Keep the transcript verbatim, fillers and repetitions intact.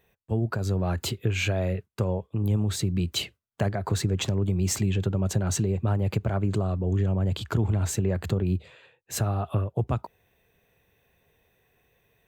poukazovať, že to nemusí byť tak, ako si väčšina ľudí myslí, že to domáce násilie má nejaké pravidlá, bohužiaľ má nejaký kruh násilia, ktorý sa opakuje.